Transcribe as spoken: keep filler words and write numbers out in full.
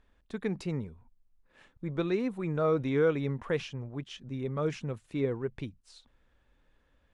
To continue, we believe we know the early impression which the emotion of fear repeats.